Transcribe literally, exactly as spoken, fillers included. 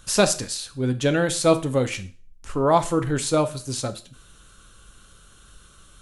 Cestus, with a generous self-devotion, proffered herself as the substitute.